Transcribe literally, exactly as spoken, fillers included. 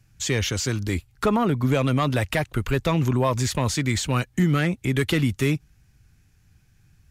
C H S L D. Comment le gouvernement de la C A Q peut prétendre vouloir dispenser des soins humains et de qualité